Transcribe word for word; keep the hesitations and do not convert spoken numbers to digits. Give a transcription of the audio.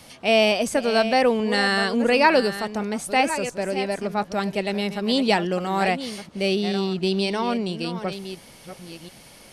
È, è stato davvero un, un regalo che ho fatto a me stessa, spero di averlo fatto anche alla mia famiglia, all'onore dei, dei miei nonni che in qualche